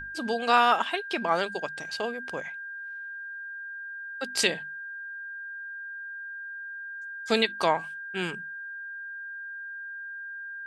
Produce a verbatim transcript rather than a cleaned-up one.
그래서 뭔가 할 게 많을 것 같아, 서귀포에. 그치? 그니까, 응.